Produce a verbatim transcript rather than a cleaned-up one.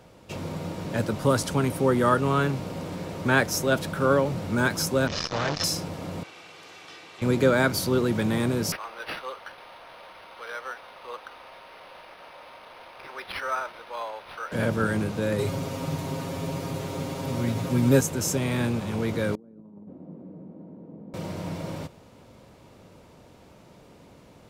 at the plus twenty-four yard line. Max left curl, max left slice. And we go absolutely bananas on this hook, whatever hook. And we drive the ball forever in a day. We, we miss the sand and we go